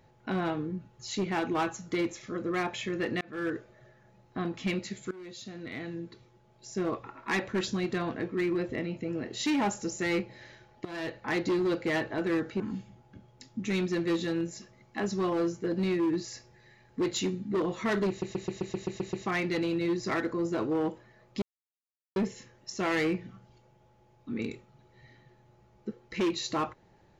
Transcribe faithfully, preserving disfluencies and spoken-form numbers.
Um, she had lots of dates for the rapture that never um, came to fruition, and so I personally don't agree with anything that she has to say, but I do look at other people's dreams and visions as well as the news, which you will hardly find any news articles that will give truth. Sorry, let me, the page stopped.